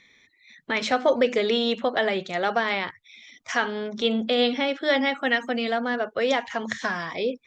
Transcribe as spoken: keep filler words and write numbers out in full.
หมายชอบพวกเบเกอรี่พวกอะไรอย่างเงี้ยแล้วมายอ่ะทำกินเองให้เพื่อนให้คนนั้นคนนี้แล้วมายแบบเอ้ยอยากทำขาย